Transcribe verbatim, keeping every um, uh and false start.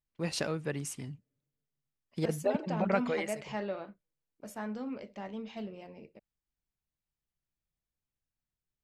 وحشه قوي في باريس يعني. هي بس تبان برضه من بره عندهم كويسه حاجات كده. حلوة. بس عندهم التعليم حلو يعني.